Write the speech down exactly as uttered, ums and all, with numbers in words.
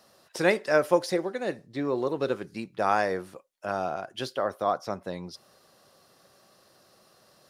Tonight, uh, folks, hey, we're going to do a little bit of a deep dive, uh, just our thoughts on things